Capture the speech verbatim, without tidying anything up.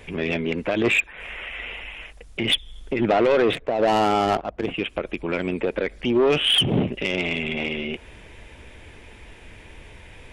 medioambientales, es, el valor estaba a precios particularmente atractivos, eh,